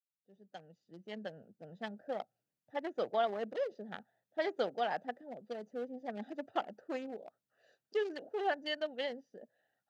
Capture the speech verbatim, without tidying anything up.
就是等时间等等上课，他就走过来，我也不认识他，他就走过来，他看我坐在秋千上面，他就跑来推我，就是互相之间都不认识。